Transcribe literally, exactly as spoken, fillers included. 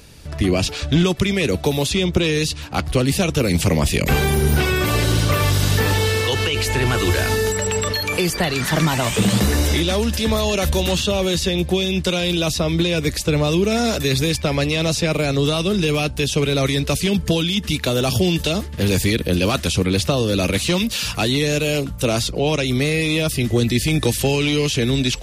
Lo primero, como siempre, es actualizarte la información. COPE Extremadura. Estar informado. Y la última hora, como sabes, se encuentra en la Asamblea de Extremadura. Desde esta mañana se ha reanudado el debate sobre la orientación política de la Junta, es decir, el debate sobre el estado de la región. Ayer, tras hora y media, cincuenta y cinco folios en un discurso